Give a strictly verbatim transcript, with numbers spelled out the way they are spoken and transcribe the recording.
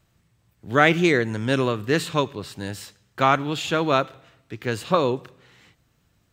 Right here in the middle of this hopelessness, God will show up because hope